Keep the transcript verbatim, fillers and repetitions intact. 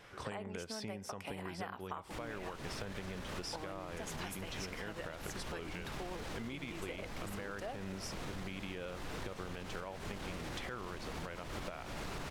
claiming to have seen something okay, resembling a firework ascending into the sky and leading to an aircraft explosion. Immediately, Americans, the media, the government are all thinking terrorism right off the bat.